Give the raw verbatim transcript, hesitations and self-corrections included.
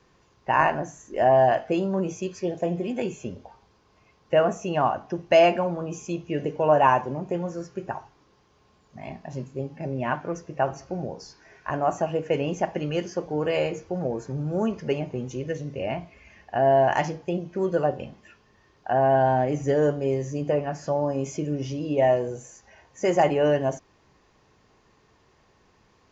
tá? Nós, uh, tem municípios que já está em trinta e cinco. Então, assim, ó, tu pega um município de Colorado, não temos hospital, né? A gente tem que caminhar para o hospital de Espumoso. A nossa referência a primeiro socorro é Espumoso, muito bem atendida a gente é. Uh, a gente tem tudo lá dentro. Uh, exames, internações, cirurgias, cesarianas.